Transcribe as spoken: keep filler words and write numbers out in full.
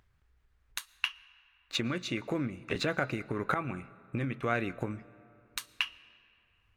Kimwe ky'ikumi eky'akakiikuru kamwe n'emitwaro ikumi.